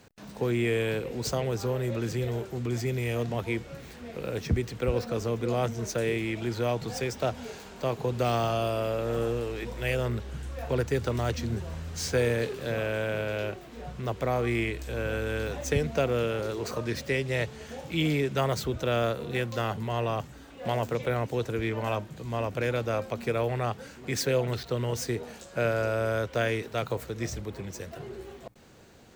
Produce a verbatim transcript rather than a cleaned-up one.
koji je u samoj zoni, blizinu, u blizini je odmah i će biti prelaska za obilaznica i blizu autocesta, tako da na jedan kvalitetan način se e, napravi e, centar, uskladištenje i danas sutra jedna mala mala prema potrebi, mala, mala prerada, pakiraona i sve ono što nosi e, taj takav distributivni centar.